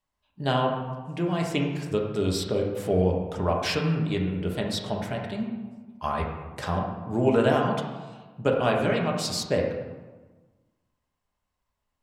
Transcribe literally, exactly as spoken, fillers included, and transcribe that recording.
Now, do I think that there's scope for corruption in defence contracting? I can't rule it out, but I very much suspect